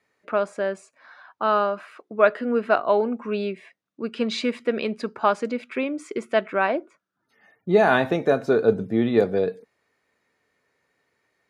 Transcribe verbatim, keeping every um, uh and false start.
process of working with our own grief, we can shift them into positive dreams. Is that right? Yeah, I think that's a, a, the beauty of it.